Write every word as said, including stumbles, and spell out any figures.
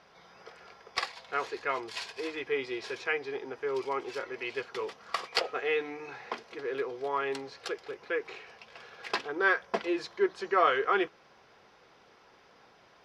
Out it comes, easy peasy. So changing it in the field won't exactly be difficult. Pop that in, give it a little wind, click, click, click, and that is good to go. Only